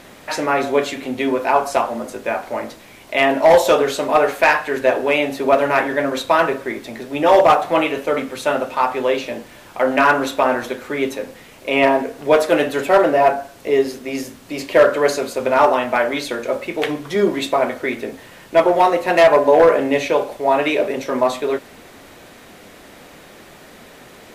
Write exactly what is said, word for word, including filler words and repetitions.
maximize what you can do without supplements at that point. And also there's some other factors that weigh into whether or not you're going to respond to creatine, because we know about twenty to thirty percent of the population are non-responders to creatine. And what's going to determine that is these, these characteristics have been outlined by research of people who do respond to creatine. Number one, they tend to have a lower initial quantity of intramuscular